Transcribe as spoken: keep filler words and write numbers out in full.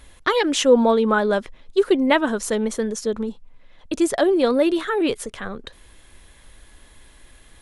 I am sure, Molly, my love, you could never have so misunderstood me. It is only on Lady Harriet's account.